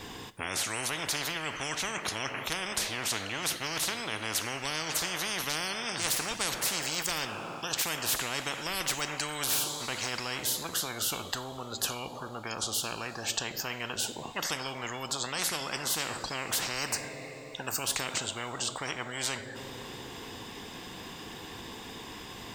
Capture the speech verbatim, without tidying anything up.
As roving T V reporter Clark Kent hears a news bulletin in his mobile T V van. Yes, the mobile T V van. Let's try and describe it. Large windows, big headlights. Looks like a sort of dome on the top, or maybe that's a satellite dish type thing, and it's hurtling along the roads. There's a nice little insert of Clark's head in the first caption as well, which is quite amusing.